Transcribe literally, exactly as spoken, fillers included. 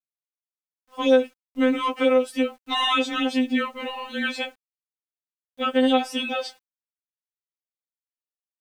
Oye, menudo perros, tío. No, es que no sé, tío, pero yo qué sé. Creo que ya las tiendas.